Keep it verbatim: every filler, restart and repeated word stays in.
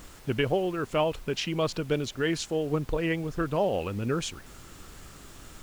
The beholder felt that she must have been as graceful when playing with her doll in the nursery.